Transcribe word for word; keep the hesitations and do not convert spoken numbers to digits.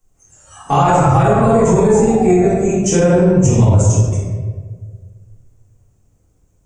आज भाजपा के झोले से केरल की चरण जुमा मस्जिद